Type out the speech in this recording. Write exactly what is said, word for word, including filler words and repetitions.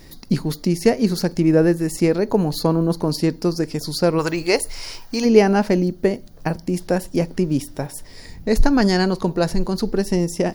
y Justicia y sus actividades de cierre, como son unos conciertos de Jesús Rodríguez y Liliana Felipe, artistas y activistas. Esta mañana nos complacen con su presencia